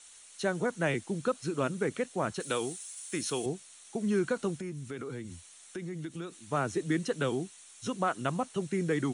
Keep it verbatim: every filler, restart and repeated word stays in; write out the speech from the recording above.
Trang web này cung cấp dự đoán về kết quả trận đấu, tỷ số, cũng như các thông tin về đội hình, tình hình lực lượng và diễn biến trận đấu, giúp bạn nắm bắt thông tin đầy đủ.